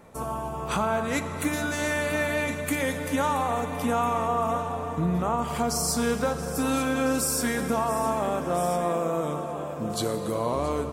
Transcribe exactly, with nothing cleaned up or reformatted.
हर एक लेके क्या क्या ना हसरत सिधारा जगा